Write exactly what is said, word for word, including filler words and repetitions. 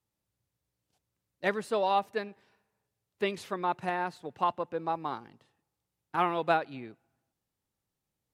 Ever so often, things from my past will pop up in my mind. I don't know about you,